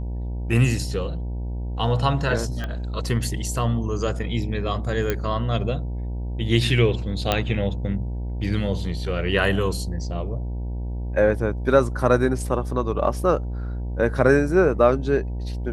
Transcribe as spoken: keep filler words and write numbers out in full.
Deniz istiyorlar. Ama tam tersine, Evet. atıyorum işte İstanbul'da, zaten İzmir'de, Antalya'da kalanlar da yeşil olsun, sakin olsun, bizim olsun istiyorlar. Yaylı olsun hesabı. Evet evet. Biraz Karadeniz tarafına doğru. Aslında e, Karadeniz'de de daha önce hiç gitmemiştim.